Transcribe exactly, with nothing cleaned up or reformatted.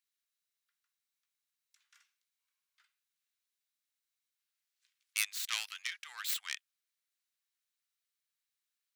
Install the new door switch.